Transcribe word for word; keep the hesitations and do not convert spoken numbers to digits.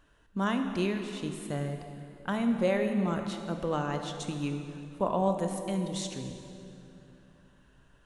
"My dear," she said, "I am very much obliged to you for all this industry."